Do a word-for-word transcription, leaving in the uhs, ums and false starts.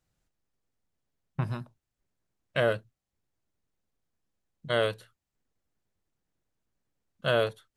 Hı hı. Evet. Evet. Evet.